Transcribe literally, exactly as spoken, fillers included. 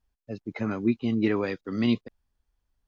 has become a weekend getaway for many families.